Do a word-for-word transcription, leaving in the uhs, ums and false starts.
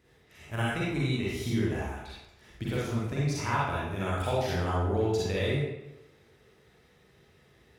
And I think we need to hear that. Because when things happen in our culture, in our world today,